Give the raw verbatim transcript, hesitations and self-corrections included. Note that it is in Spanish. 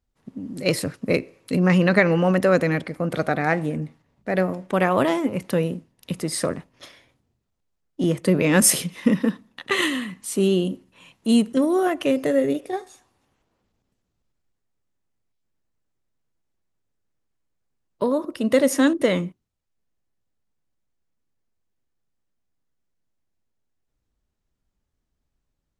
Eso, eh, imagino que en algún momento voy a tener que contratar a alguien, pero por ahora estoy, estoy sola y estoy bien así. Sí. ¿Y tú a qué te dedicas? Oh, qué interesante.